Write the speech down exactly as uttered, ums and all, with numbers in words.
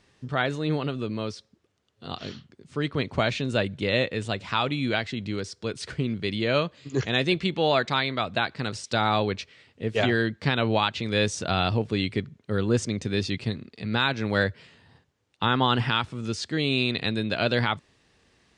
Surprisingly, one of the most uh, frequent questions I get is like, how do you actually do a split screen video? And I think people are talking about that kind of style, which if yeah. you're kind of watching this, uh, hopefully you could, or listening to this, you can imagine where I'm on half of the screen and then the other half